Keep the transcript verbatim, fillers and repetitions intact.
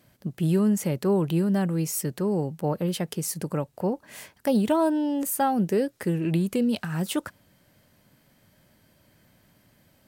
비욘세도 리오나 루이스도 뭐 엘리샤 키스도 그렇고 약간 이런 사운드, 그 리듬이 아주